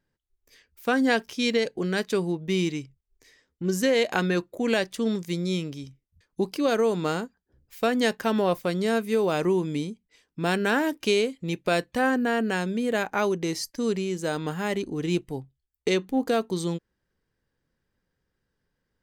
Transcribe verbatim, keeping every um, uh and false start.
Fanya kile unachohubiri. Mzee amekula chumvi nyingi. Ukiwa Roma, fanya kama wafanyavyo Warumi, maana yake ni patana na mila au desturi za mahali ulipo. Epuka kuzunguka